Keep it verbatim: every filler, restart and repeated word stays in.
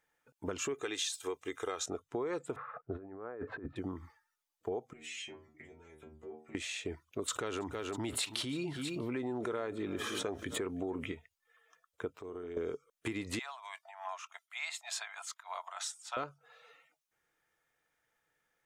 Большое количество прекрасных поэтов занимается этим поприщем или на этом поприще. Вот, скажем, скажем, Митьки в Ленинграде или в Санкт-Петербурге, которые переделывают немножко песни советского образца